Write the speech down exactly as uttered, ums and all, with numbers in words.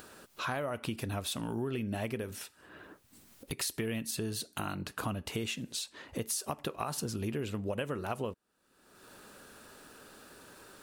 hierarchy can have some really negative experiences and connotations. It's up to us as leaders at whatever level of